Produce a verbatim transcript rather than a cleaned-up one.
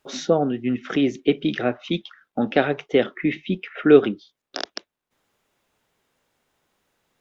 s'orne d'une frise épigraphique en caractères kufiques fleuris.